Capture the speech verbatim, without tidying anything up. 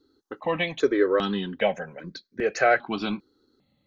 According to the Iranian government, the attack was an